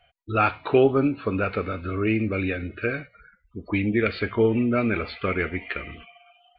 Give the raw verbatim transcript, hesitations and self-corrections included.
La Coven fondata da Doreen Valiente fu quindi la seconda nella storia Wiccan.